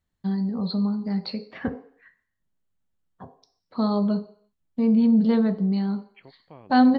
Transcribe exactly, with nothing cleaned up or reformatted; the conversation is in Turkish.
Yani o zaman gerçekten pahalı. Ne diyeyim bilemedim ya. Çok pahalı. Ben